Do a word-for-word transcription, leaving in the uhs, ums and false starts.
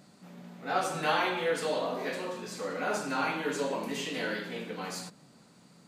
When I was nine years old, I don't think I told you this story. When I was nine years old, a missionary came to my school.